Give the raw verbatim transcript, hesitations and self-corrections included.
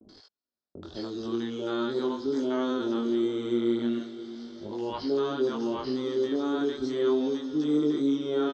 الحمد لله رب العالمين الرحمن الرحيم مالك يوم الدين إياك